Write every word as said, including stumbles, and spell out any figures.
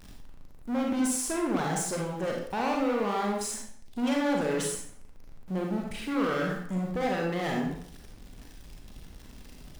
may be so lasting that all their lives, he and others, may be purer and better men.